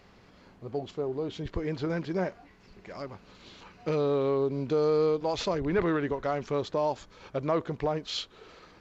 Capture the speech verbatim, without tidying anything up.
And the balls fell loose and he's put it into an empty net. Get over. Uh, and uh, like I say, we never really got going first half. Had no complaints.